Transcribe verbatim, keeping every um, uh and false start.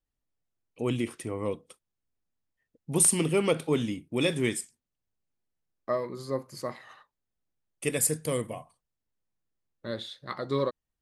قول لي اختيارات. بص، من غير ما تقول لي، ولاد رزق. اه بالظبط صح. كده ستة أربعة. ماشي دورك.